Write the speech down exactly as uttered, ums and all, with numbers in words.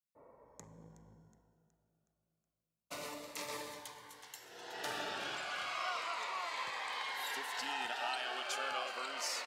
fifteen Iowa turnovers.